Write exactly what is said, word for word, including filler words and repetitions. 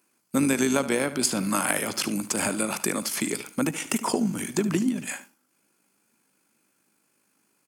Den där lilla bebisen, nej, jag tror inte heller att det är något fel. Men det, det kommer ju, det blir ju det.